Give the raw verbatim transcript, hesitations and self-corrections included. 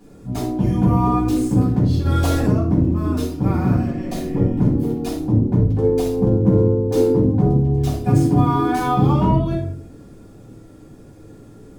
You are the sunshine of my life. That's why I'll always